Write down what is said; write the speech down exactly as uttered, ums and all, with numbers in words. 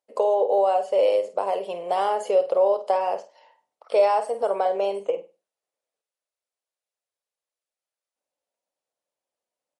o haces, vas al gimnasio, trotas? ¿Qué haces normalmente?